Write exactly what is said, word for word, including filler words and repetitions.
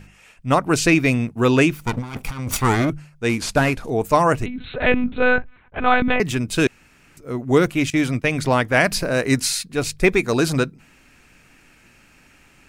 not receiving relief that might come through the state authorities, and uh, and I imagine too, uh, work issues and things like that. Uh, it's just typical, isn't it?